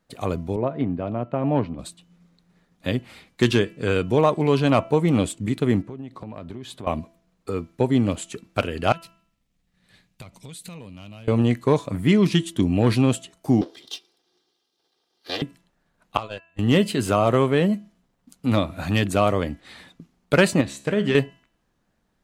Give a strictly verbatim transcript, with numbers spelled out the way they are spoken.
ale bola im daná tá možnosť. Hej. Keďže e, bola uložená povinnosť bytovým podnikom a družstvám e, povinnosť predať, tak ostalo na nájomníkoch využiť tú možnosť kúpiť. Hej. Ale hneď zároveň, no hneď zároveň, presne v strede